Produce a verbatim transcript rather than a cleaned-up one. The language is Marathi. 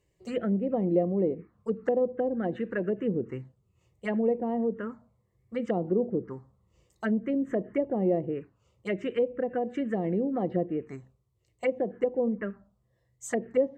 ती अंगी बांधल्यामुळे उत्तरोत्तर माझी प्रगती होते. यामुळे काय होतं, मी जागरूक होतो. अंतिम सत्य काय आहे याची एक प्रकारची जाणीव माझ्यात येते. हे सत्य कोणतं? सत्य